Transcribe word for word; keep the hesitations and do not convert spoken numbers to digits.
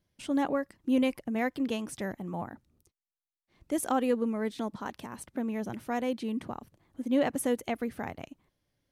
Social Network, Munich, American Gangster, and more. This Audioboom original podcast premieres on Friday, June twelfth, with new episodes every Friday.